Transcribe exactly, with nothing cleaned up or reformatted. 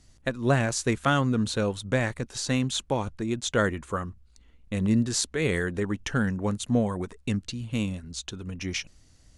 At last they found themselves back at the same spot they had started from, and in despair they returned once more with empty hands to the magician.